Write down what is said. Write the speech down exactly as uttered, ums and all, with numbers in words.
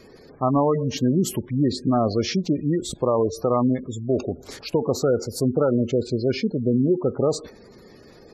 Аналогичный выступ есть на защите и с правой стороны сбоку. Что касается центральной части защиты, до нее как раз